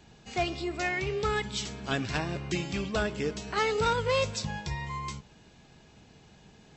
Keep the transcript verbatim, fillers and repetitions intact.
Thank you very much. I'm happy you like it. I love it.